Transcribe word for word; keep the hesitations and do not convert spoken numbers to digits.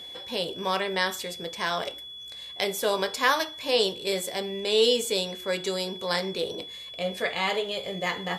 paint, Modern Masters Metallic. And so metallic paint is amazing for doing blending and for adding it in that method.